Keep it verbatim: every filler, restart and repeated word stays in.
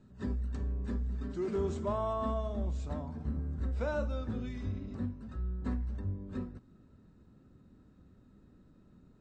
tout doucement sans faire de bruit.